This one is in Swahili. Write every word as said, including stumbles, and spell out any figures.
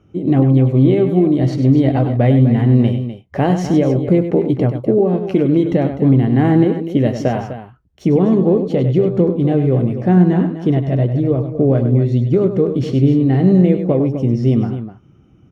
na unyevunyevu ni asilimia arobaini na nne. Kasi ya upepo itakuwa kilomita kumi na nane kila saa. Kiwango cha joto inavyoonekana kinatarajiwa kuwa nyuzi joto ishirini na nne kwa wiki nzima.